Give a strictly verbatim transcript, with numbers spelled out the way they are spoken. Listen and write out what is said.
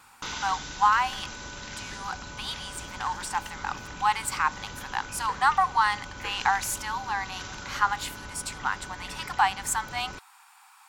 But why do babies even overstuff their mouth? What is happening for them? So number one, they are still learning how much food is too much. When they take a bite of something,